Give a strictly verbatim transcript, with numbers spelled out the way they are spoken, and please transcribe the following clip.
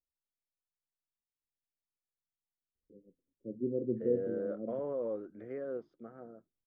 فدي برضو بداية اه الألعاب. آه، اللي هي اسمها